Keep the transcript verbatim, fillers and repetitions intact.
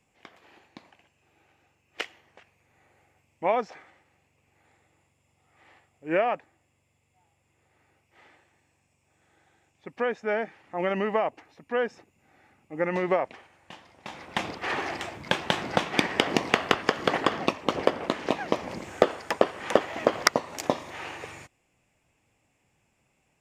باز a yard. Suppress there, I'm going to move up. Suppress, I'm going to move up.